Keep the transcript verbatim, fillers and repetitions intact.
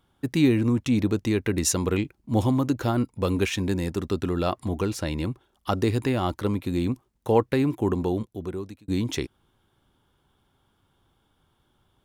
ആയിരത്തി എഴുന്നൂറ്റി ഇരുപത്തിയെട്ട് ഡിസംബറിൽ മുഹമ്മദ് ഖാൻ ബംഗഷിന്റെ നേതൃത്വത്തിലുള്ള മുഗൾ സൈന്യം അദ്ദേഹത്തെ ആക്രമിക്കുകയും കോട്ടയും കുടുംബവും ഉപരോധിക്കുകയും ചെയ്തു.